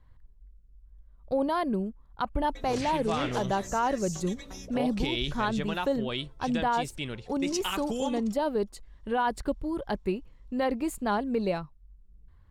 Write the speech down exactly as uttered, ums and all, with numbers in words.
ਉਨ੍ਹਾਂ ਨੂੰ ਆਪਣਾ ਪਹਿਲਾ ਰੋਲ ਅਦਾਕਾਰ ਵਜੋਂ ਮਹਿਬੂਬ ਖਾਨ ਦੀ ਫ਼ਿਲਮ ਅੰਦਾਜ਼ ਉੱਨੀ ਸੌ ਉਣੰਜਾ ਵਿੱਚ ਰਾਜ ਕਪੂਰ ਅਤੇ ਨਰਗਿਸ ਨਾਲ ਮਿਲਿਆ।